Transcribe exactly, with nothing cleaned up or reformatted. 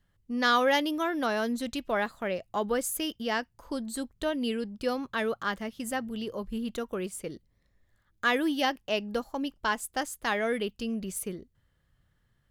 নাওৰানিঙৰ নয়নজ্যোতি পৰাশৰে অৱশ্যে ইয়াক খুঁতযুক্ত নিৰুদ্যম আৰু আধাসিজা বুলি অভিহিত কৰিছিল আৰু ইয়াক এক দশমিক পাঁচটা ষ্টাৰৰ ৰেটিং দিছিল।